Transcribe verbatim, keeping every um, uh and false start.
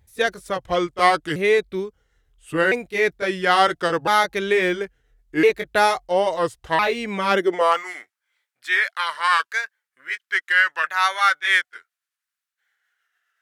भविष्यक सफलताक हेतु स्वयं के तैयार करबाक लेल एकटा अस्थायी मार्ग मानू जे अहाँक वित्त केँ बढ़ावा देत।